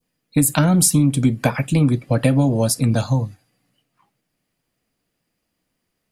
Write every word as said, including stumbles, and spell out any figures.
His arms seemed to be battling with whatever was in the hole.